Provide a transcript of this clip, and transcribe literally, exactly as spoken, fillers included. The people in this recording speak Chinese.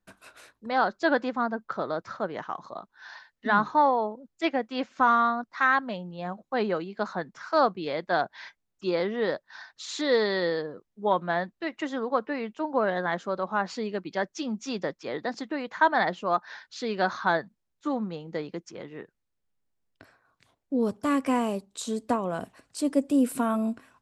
没有，这个地方的可乐特别好喝。然嗯后这个地方它每年会有一个很特别的节日，是我们对，就是如果对于中国人来说的话，是一个比较禁忌的节日，但是对于他们来说是一个很著名的一个节日。我大概知道了这个地方，